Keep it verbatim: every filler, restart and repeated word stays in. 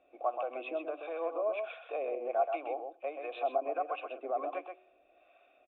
En cuanto a emisión de C O dos, eh, negativo, ¿eh? Y de esa manera, pues efectivamente,